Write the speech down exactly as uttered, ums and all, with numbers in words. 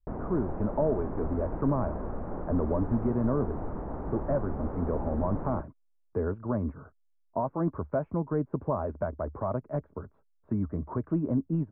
Crew can always go the extra mile, and the ones who get in early, so everyone can go home on time. There's Grainger, offering professional-grade supplies backed by product experts, so you can quickly and easily